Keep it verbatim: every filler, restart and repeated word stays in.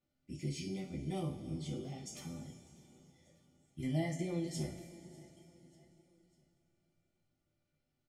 because you never know when's your last time, your last day on this earth.